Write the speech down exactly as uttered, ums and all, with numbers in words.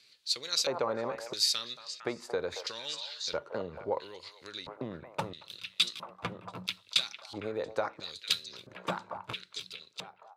So when I say dynamics, there's some beats that are strong, that are mm, what really, mm, mm, mm, mm, you hear that duck noise.